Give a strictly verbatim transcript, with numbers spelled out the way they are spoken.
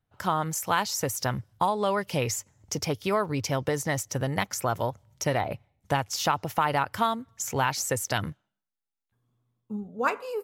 com slash system, all lowercase, to take your retail business to the next level today. That's shopify.com slash system. Why do you